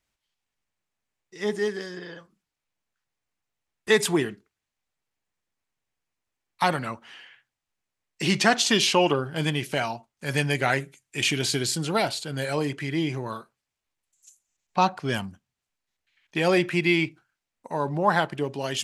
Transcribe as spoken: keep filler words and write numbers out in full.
it, it, it it's weird. I don't know. He touched his shoulder and then he fell. And then the guy issued a citizen's arrest. And the L A P D, who are, fuck them. The L A P D are more happy to oblige